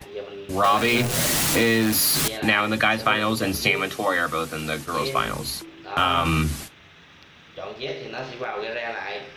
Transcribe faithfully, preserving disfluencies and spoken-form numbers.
Robbie is now in the guys finals, and Sam and Tori are both in the girls finals. Um,